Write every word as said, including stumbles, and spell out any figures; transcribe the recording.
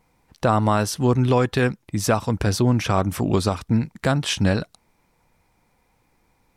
Damals wurden Leute, die Sach- und Personenschaden verursachten, ganz schnell